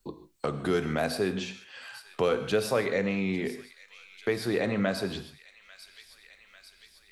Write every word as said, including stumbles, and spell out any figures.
a good message. But just like any, basically any message